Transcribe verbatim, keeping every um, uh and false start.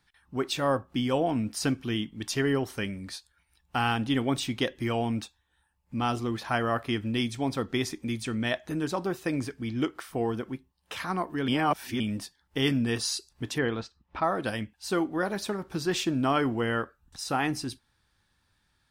which are beyond simply material things. And, you know, once you get beyond Maslow's hierarchy of needs, once our basic needs are met, then there's other things that we look for that we cannot really find in this materialist paradigm. So we're at a sort of position now where science is